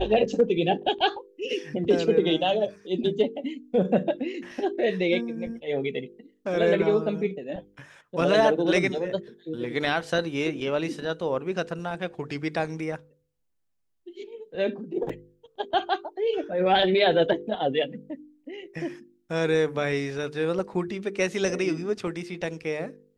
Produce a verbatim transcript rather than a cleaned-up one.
अगर छूट गई ना घंटी छूट गई ना अगर ये नीचे फिर देखे कितनी पिटाई होगी तेरी। लड़के को कम पीटते थे ना यार। लेकिन लेकिन यार सर ये ये वाली सजा तो और भी खतरनाक है, खूंटी भी टांग दिया। भाई आवाज भी आ जाता है, आ जाते। अरे भाई सच में मतलब खूंटी पे कैसी लग रही होगी वो छोटी सी टंग के है।